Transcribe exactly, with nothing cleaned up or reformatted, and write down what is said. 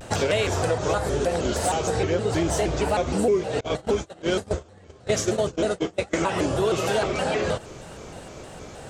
três pelo bloco de estado queremos incentivar muito, muito esse modelo de tecnologia